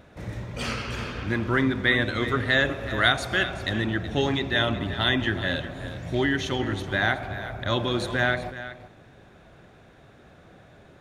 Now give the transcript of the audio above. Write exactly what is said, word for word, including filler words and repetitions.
And then bring the band overhead, grasp it, and then you're pulling it down behind your head. Pull your shoulders back, elbows back.